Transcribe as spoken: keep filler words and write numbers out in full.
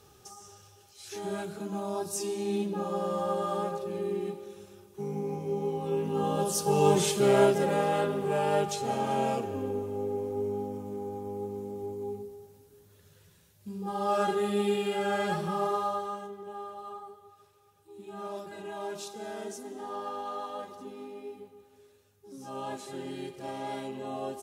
Všechno címatí, půlnoc po štědrém večeru. Marie Hanna, jak račte znátí, zašlijte noc